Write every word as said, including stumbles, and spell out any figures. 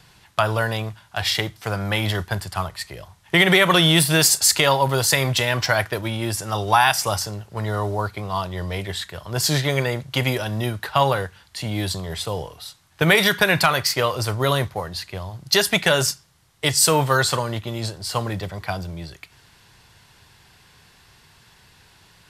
by learning a shape for the major pentatonic scale. You're going to be able to use this scale over the same jam track that we used in the last lesson when you were working on your major scale. And this is going to give you a new color to use in your solos. The major pentatonic scale is a really important scale just because it's so versatile and you can use it in so many different kinds of music.